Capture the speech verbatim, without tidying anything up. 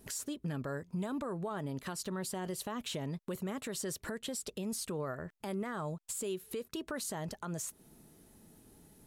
Sleep Number, number one in customer satisfaction with mattresses purchased in-store. And now, save fifty percent on the